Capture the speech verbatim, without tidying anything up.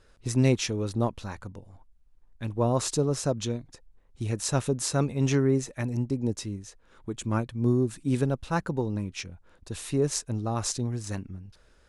His nature was not placable, and while still a subject, he had suffered some injuries and indignities which might move even a placable nature to fierce and lasting resentment.